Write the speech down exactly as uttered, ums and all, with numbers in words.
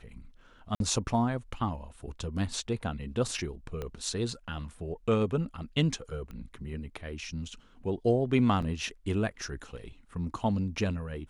and the supply of power for domestic and industrial purposes and for urban and interurban communications will all be managed electrically from common generators.